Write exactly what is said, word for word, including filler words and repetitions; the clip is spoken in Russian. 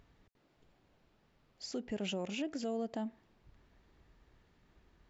супер жоржик золото